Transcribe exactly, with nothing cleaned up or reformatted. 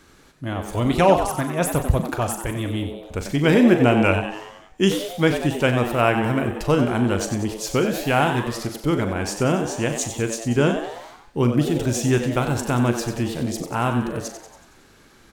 Ja, freue mich auch. Das ist mein erster Podcast, Benjamin. Das kriegen wir hin miteinander. Ich möchte dich gleich mal fragen, wir haben einen tollen Anlass, nämlich zwölf Jahre bist du jetzt Bürgermeister, es jährt sich jetzt wieder. Und mich interessiert, wie war das damals für dich an diesem Abend, als